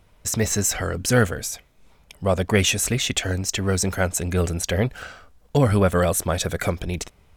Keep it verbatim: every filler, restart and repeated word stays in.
dismisses her observers. Rather graciously, she turns to Rosencrantz and Guildenstern, or whoever else might have accompanied